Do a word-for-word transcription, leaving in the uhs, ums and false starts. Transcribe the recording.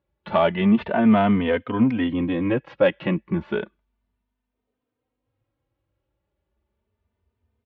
Tage nicht einmal mehr grundlegende Netzwerkkenntnisse.